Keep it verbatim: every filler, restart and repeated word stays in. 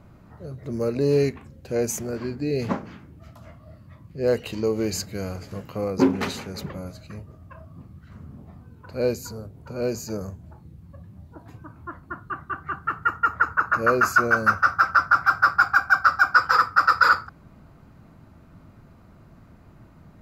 عبدالملک تست ندیدی؟ یک کیلو ویسکی هست من قواز میشت از پرد کیم تایسن تایسن تایسن